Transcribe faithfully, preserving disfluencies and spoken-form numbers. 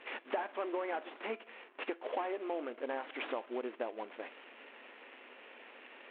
That's what I'm going out. Just take, take a quiet moment and ask yourself, what is that one thing?